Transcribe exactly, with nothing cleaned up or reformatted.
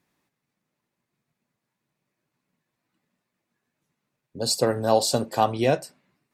Mister Nelson come yet?